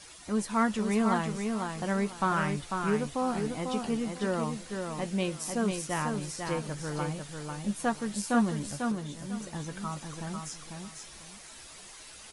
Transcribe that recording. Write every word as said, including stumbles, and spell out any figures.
It was hard to, was realize, hard to realize that a refined, refined beautiful, beautiful, and educated, and educated girl, girl had made had so made sad a mistake of her life, of her life and suffered and so many so many as a consequence.